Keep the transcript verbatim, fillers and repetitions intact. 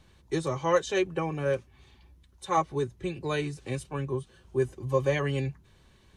It's a heart-shaped donut topped with pink glaze and sprinkles with Bavarian